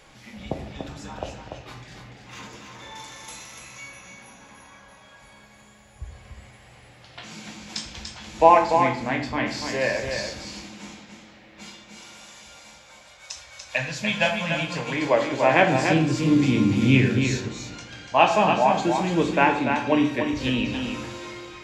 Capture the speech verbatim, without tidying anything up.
Fox makes nineteen twenty-six. And this may definitely need to rewatch because I haven't seen this movie in years. Last time I watched this movie was back in twenty fifteen.